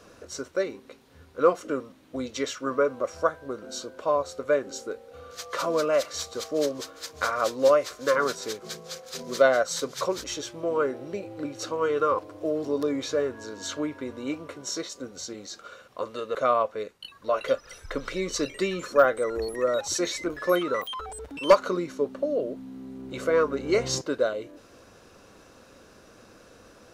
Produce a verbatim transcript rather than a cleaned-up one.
It's a thing. And often we just remember fragments of past events that coalesce to form our life narrative, with our subconscious mind neatly tying up all the loose ends and sweeping the inconsistencies under the carpet, like a computer defragger or a system cleanup. Luckily for Paul, he found that yesterday